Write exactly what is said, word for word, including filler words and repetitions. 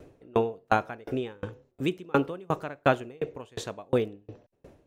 no ta kanek niya. Vitimanto ni wakar kazo ne proses ba oin.